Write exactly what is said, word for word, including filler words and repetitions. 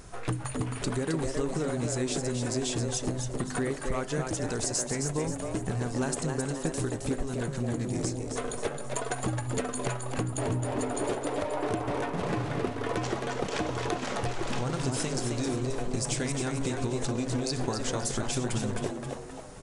Together with local organizations and musicians, we create projects that are sustainable and have lasting benefit for the people in their communities. One of the things we do is train young people to lead music workshops for children.